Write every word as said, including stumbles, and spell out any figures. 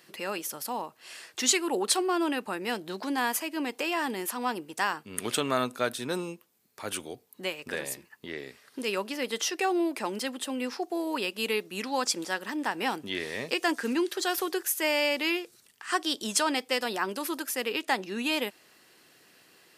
되어 있어서 주식으로 오천만 원을 벌면 누구나 세금을 떼야 하는 상황입니다. 음, 오천만 원까지는 봐주고. 네, 그렇습니다. 네, 예. 근데 여기서 이제 추경호 경제부총리 후보 얘기를 미루어 짐작을 한다면 예. 일단 금융투자소득세를 하기 이전에 떼던 양도소득세를 일단 유예를